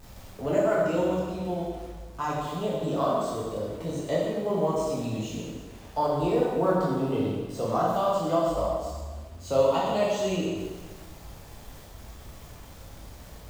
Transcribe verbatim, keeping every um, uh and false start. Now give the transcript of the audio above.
Whenever I'm dealing with people, I can't be honest with them because everyone wants to use you. On here, we're a community, so my thoughts are y'all's thoughts. So I can actually